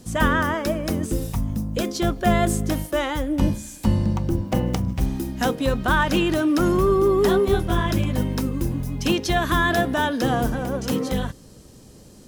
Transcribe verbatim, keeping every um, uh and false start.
Exercise, it's your best defense. Help your body to move. Help your body to move. Teach your heart about love. Teach your